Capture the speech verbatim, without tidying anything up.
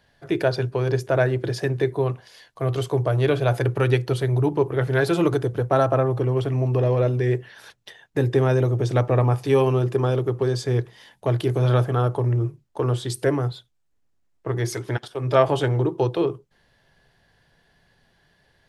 prácticas, el poder estar allí presente con, con otros compañeros, el hacer proyectos en grupo, porque al final eso es lo que te prepara para lo que luego es el mundo laboral de, del tema de lo que puede ser la programación o del tema de lo que puede ser cualquier cosa relacionada con, con los sistemas, porque es- al final son trabajos en grupo todo.